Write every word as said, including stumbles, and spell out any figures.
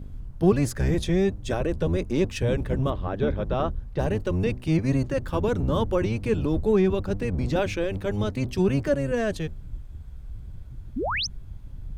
Police કહે છે, જ્યારે તમે એક શયનખંડમાં હાજર હતા ત્યારે તમને કેવી રીતે ખબર ન પડી કે લોકો એ વખતે બીજા શયનખંડમાંથી ચોરી કરી રહ્યા છે?